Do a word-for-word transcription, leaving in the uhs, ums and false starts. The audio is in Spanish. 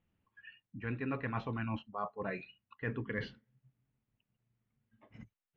Yo entiendo que más o menos va por ahí. ¿Qué tú crees?